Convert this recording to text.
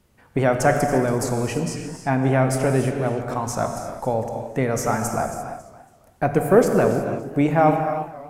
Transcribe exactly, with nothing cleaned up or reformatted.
We have tactical level solutions, and we have strategic level concept called Data Science Lab. At the first level, we have